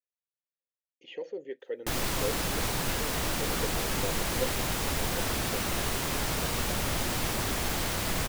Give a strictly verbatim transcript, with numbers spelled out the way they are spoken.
Ich hoffe, wir können uns heute